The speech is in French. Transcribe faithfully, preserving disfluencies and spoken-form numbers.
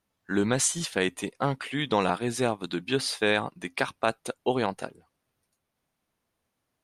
Le massif a été inclus dans la réserve de biosphère des Carpates orientales.